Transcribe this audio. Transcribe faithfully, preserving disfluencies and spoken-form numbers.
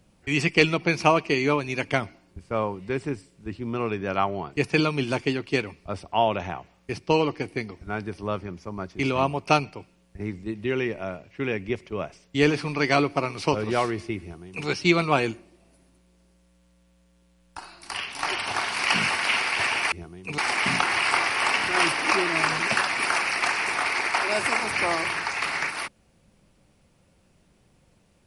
Y dice que él no pensaba que iba a venir acá. So this is the humility that I want. Y esta es la humildad que yo quiero. Us all to have. Es todo lo que tengo. And I just love him so much. Y lo amo tanto. He's dearly, uh, truly a gift to us. Y él es un regalo para nosotros. So y'all receive him. Amen. Recíbanlo a él. Amen. Gracias, pastor.